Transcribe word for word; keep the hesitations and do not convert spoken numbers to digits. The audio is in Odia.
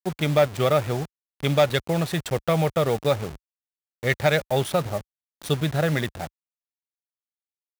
କିମ୍ବା ଜ୍ୱର ହେଉ କିମ୍ବା ଯେକୌଣସି ଛୋଟମୋଟ ରୋଗ ହେଉ, ଏଠାରେ ଔଷଧ ସୁବିଧାରେ ମିଳିଥାଏ ।